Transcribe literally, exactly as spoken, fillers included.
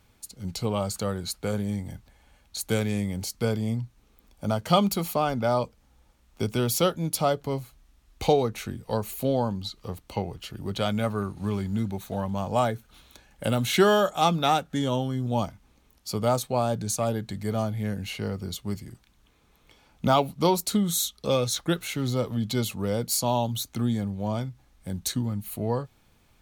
until I started studying and studying and studying. And I come to find out that there are certain type of poetry or forms of poetry, which I never really knew before in my life. And I'm sure I'm not the only one. So that's why I decided to get on here and share this with you. Now, those two uh, scriptures that we just read, Psalms three and one and two and four,